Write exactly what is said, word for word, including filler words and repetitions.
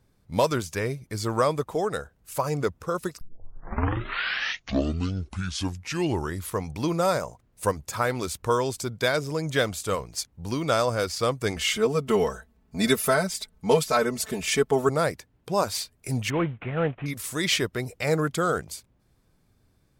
Mother's Day is around the corner. Find the perfect stunning piece of jewelry from Blue Nile. From timeless pearls to dazzling gemstones, Blue Nile has something she'll adore. Need it fast? Most items can ship overnight. Plus, enjoy guaranteed free shipping and returns.